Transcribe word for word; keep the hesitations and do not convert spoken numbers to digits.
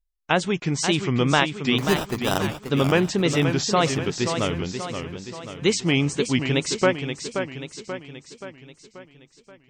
As we can see from the map D, the momentum is indecisive at this moment. This means that we can expect